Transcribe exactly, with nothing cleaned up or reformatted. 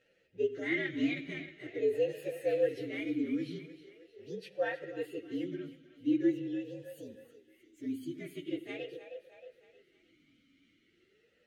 Declara aberta a presente sessão ordinária de hoje, vinte e quatro de setembro de dois mil e vinte e cinco. Solicita a secretária que